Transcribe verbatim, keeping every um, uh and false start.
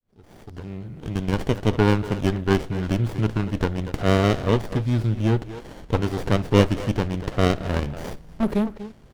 Wenn in den Nährstofftabellen von irgendwelchen Lebensmitteln Vitamin K ausgewiesen wird, dann ist es ganz häufig Vitamin K eins. Okay.